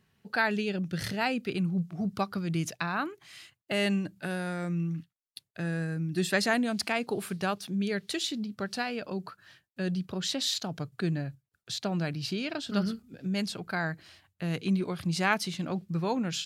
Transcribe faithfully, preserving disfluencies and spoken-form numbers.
elkaar leren begrijpen in hoe, hoe pakken we dit aan. En um, um, dus wij zijn nu aan het kijken of we dat meer tussen die partijen ook uh, die processtappen kunnen standaardiseren. Zodat mm-hmm. mensen elkaar uh, in die organisaties en ook bewoners